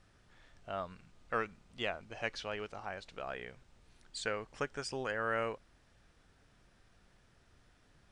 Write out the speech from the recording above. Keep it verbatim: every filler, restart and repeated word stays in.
um, or yeah, the hex value with the highest value. So click this little arrow